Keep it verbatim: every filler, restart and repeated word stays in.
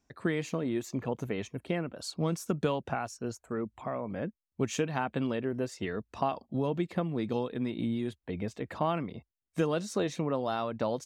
recreational use and cultivation of cannabis. Once the bill passes through Parliament, which should happen later this year, pot will become legal in the E U's biggest economy. The legislation would allow adults